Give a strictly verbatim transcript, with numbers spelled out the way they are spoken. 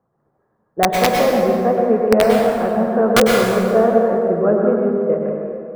La chapelle du Sacré-Cœur a conservé son hauteur et ses boiseries du siècle.